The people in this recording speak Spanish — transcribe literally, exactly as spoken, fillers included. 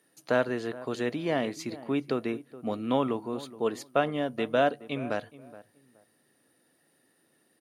Más tarde recorrería el circuito de monólogos por España de bar en bar.